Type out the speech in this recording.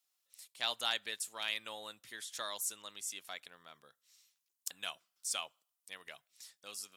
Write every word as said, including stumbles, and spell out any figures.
Cal Dybitz, Ryan Nolan, Pierce Charleston. Let me see if I can remember. No. So, there we go. Those are the